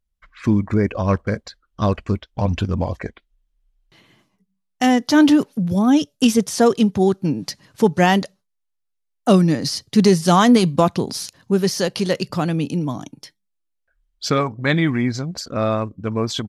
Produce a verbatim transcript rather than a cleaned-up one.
food-grade R P E T output onto the market. Uh, Chandru, why is it so important for brand owners to design their bottles with a circular economy in mind? So many reasons. Uh, the most